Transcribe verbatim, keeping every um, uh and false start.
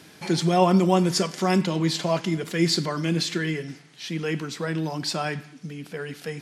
as well. I'm the one that's up front, always talking, the face of our ministry, and she labors right alongside me very faithfully.